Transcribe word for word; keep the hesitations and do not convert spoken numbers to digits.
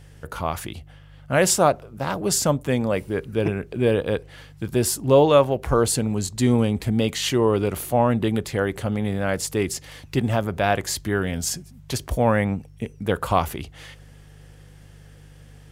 or coffee. And I just thought that was something like that that it, that, it, that this low-level person was doing to make sure that a foreign dignitary coming to the United States didn't have a bad experience just pouring their coffee.